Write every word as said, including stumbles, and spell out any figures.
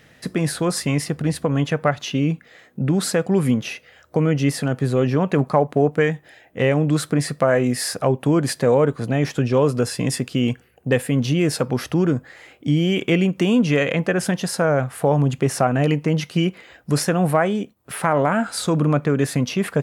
Se pensou a ciência principalmente a partir do século vinte. Como eu disse no episódio de ontem, o Karl Popper é um dos principais autores teóricos, né, estudiosos da ciência que defendia essa postura, e ele entende, é interessante essa forma de pensar, né? Ele entende que você não vai falar sobre uma teoria científica